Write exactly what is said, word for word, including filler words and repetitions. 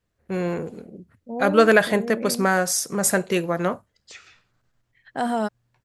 Mm, hablo de la Ok. gente pues más, más antigua, ¿no? Ajá.